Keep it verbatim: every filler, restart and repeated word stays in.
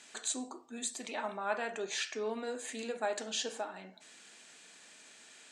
Im Rückzug büßte die Armada durch Stürme viele weitere Schiffe ein.